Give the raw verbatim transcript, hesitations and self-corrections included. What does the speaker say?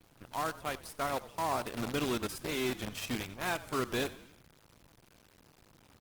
an R-type style pod in the middle of the stage and shooting that for a bit.